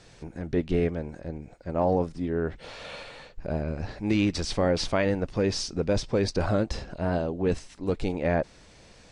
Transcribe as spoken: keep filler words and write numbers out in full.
and big game and, and, and all of your uh, needs as far as finding the place, the best place to hunt, uh, with looking at